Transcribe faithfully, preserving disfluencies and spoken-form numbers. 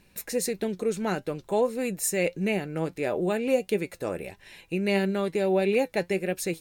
Αύξηση των κρουσμάτων COVID σε Νέα Νότια Ουαλία και Βικτόρια. Η Νέα Νότια Ουαλία κατέγραψε